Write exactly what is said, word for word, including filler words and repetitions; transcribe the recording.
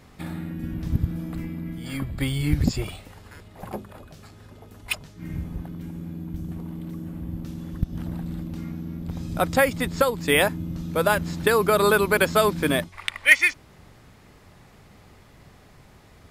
You beauty. I've tasted saltier, but that's still got a little bit of salt in it. This is